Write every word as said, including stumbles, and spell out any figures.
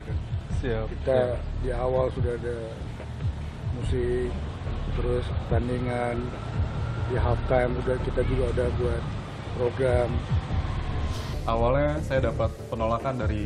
Siap. Kita ya. Di awal sudah ada musik, terus tandingan, di halftime udah kita juga ada buat program. Awalnya saya dapat penolakan dari